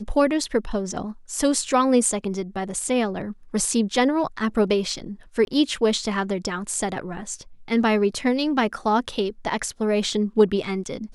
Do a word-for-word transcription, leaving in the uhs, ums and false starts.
The porter's proposal, so strongly seconded by the sailor, received general approbation, for each wished to have their doubts set at rest, and by returning by Claw Cape the exploration would be ended.